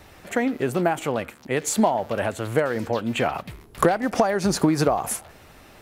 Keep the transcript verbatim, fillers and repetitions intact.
Train is the Masterlink. It's small, but it has a very important job. Grab your pliers and squeeze it off.